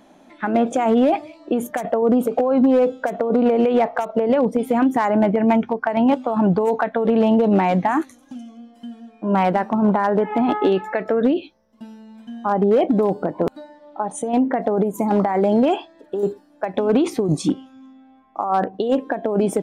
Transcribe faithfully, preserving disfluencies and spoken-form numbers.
हमें चाहिए इस कटोरी से, कोई भी एक कटोरी ले ले या कप ले ले, उसी से हम सारे मेजरमेंट को करेंगे। तो हम दो कटोरी लेंगे मैदा, मैदा को हम डाल देते हैं एक कटोरी और ये दो कटोरी, और सेम कटोरी से हम डालेंगे एक कटोरी सूजी, और एक कटोरी से